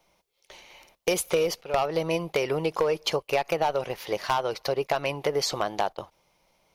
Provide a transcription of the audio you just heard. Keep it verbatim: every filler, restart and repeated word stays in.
Este es probablemente el único hecho que ha quedado reflejado históricamente de su mandato.